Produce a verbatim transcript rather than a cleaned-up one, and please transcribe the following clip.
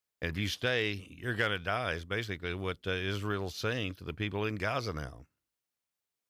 And if you stay, you're going to die, is basically what uh, Israel's saying to the people in Gaza now.